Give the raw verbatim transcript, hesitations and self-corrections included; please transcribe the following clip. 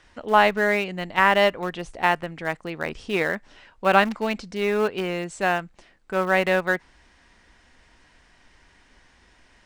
library and then add it, or just add them directly right here. What I'm going to do is um, go right over